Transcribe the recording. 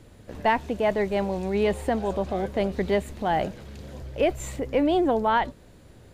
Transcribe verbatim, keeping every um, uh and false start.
Back together again when we reassemble the whole thing for display. It's, it means a lot.